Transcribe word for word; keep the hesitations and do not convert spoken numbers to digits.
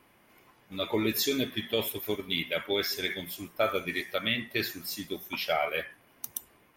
Una collezione piuttosto fornita può essere consultata direttamente sul sito ufficiale.